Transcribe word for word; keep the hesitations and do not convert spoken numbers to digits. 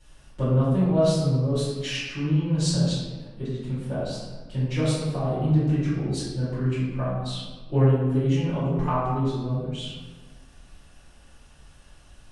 But nothing less than the most extreme necessity, it is confessed, can justify individuals in a breach of promise, or an invasion of the properties of others.